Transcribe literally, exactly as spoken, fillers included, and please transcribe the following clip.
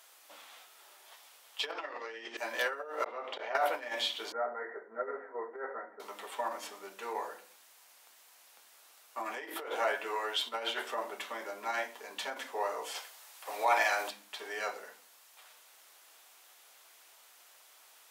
Generally, an error of up to half an inch does not make a noticeable difference in the performance of the door. On eight foot high doors, measure from between the ninth and tenth coils from one end to the other.